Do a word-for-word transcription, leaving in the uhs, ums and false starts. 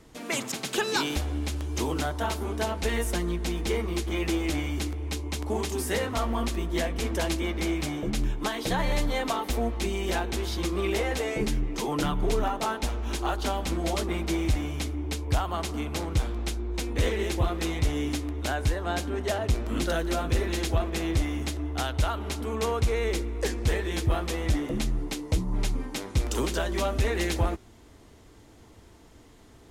Tunatafuta pesa nyipigeni kelele, kutusema mwampigia gita ngedeli. Maisha yenye mafupi hatuishi milele, tunakula bata acha muone geli. Kama mkinuna mbele kwa mbele, lazima tujali mtajua mbele kwa mbele. Hata mtuloge mbele kwa mbele, tutajua mbele kwa mbele.